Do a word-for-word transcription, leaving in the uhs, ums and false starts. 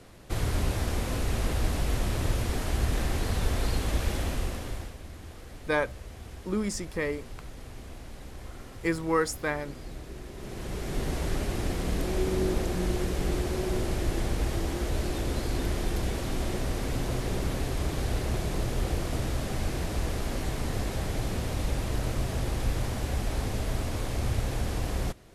that Louis C K is worse than